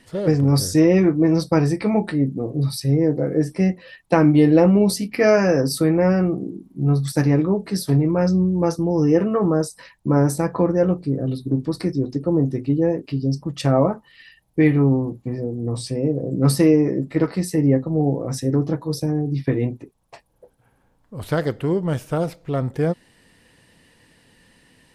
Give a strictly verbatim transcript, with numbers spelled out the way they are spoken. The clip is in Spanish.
¿sabes? Pues no Porque sé, me- nos parece como que, no, no sé, es que también la música suena, nos gustaría algo que suene más, más moderno, más, más acorde a lo que, a los grupos que yo te comenté que ella, que ella escuchaba, pero pues, no sé, no sé, creo que sería como hacer otra cosa diferente. o sea que tú me estás planteando